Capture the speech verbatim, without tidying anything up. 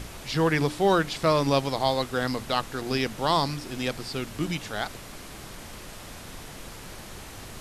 Geordi LaForge fell in love with a hologram of Doctor Leah Brahms in the episode Booby Trap.